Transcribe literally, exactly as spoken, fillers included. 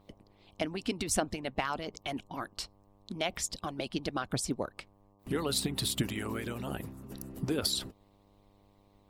and we can do something about it and aren't. Next on Making Democracy Work. You're listening to Studio eight oh nine. This